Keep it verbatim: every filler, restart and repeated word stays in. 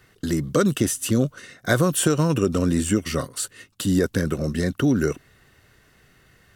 les bonnes questions avant de se rendre dans les urgences, qui atteindront bientôt leur